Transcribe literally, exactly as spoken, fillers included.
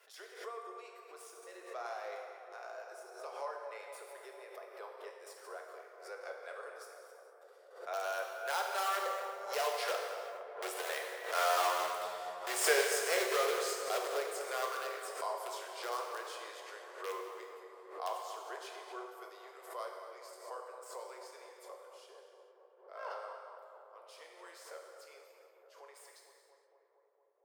Drink Bro of the Week was submitted by, uh, this is a hard name, so forgive me if I don't get this correctly, because I've, I've never heard this name before. Uh, Nadnar Yeltra was the name. Um, he says, hey brothers, I would like to nominate Officer John Ritchie as Drink Bro of the Week. Officer Ritchie worked for the Unified Police Department in Salt Lake City, Utah. Oh, shit. Uh, on January seventeenth, twenty sixteen.